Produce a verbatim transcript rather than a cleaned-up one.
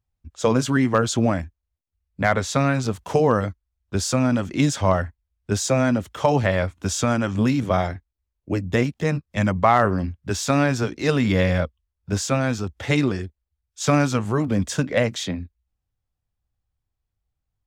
So let's read verse one. Now the sons of Korah, the son of Izhar, the son of Kohath, the son of Levi, with Dathan and Abiram, the sons of Eliab, the sons of Peleth, sons of Reuben, took action.